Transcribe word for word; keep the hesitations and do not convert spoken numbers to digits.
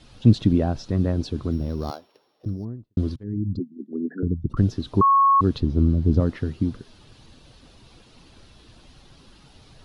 questions to be asked and answered when they arrived, and Warrington was very indignant when he heard of the prince's favoritism of his archer Hubert.